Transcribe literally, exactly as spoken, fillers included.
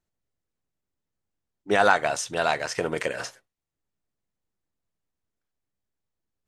Me halagas, me halagas, que no me creas.